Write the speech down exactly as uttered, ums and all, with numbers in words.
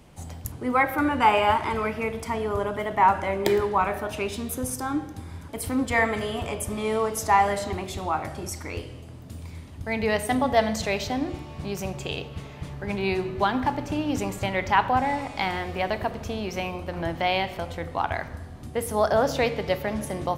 We work for Mabea, and we're here to tell you a little bit about their new water filtration system. It's from Germany, it's new, it's stylish, and it makes your water taste great. We're going to do a simple demonstration using tea. We're going to do one cup of tea using standard tap water and the other cup of tea using the Mabea filtered water. This will illustrate the difference in both